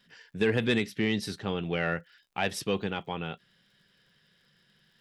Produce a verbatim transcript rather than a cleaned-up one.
there have been experiences, Cohen, where I've spoken up on a